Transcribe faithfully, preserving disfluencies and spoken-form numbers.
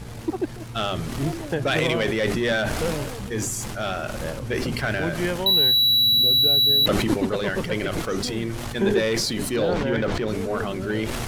Um, but anyway, the idea is uh, that he kind of. What do you have on there? But people really aren't getting enough protein in the day, so you feel you end up feeling more hungry